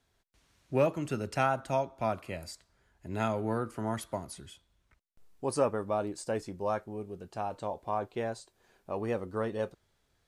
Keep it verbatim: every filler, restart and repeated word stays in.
Welcome to the Tide Talk podcast, and now a word from our sponsors. What's up, everybody? It's Stacy Blackwood with the Tide Talk podcast. Uh, we have a great episode.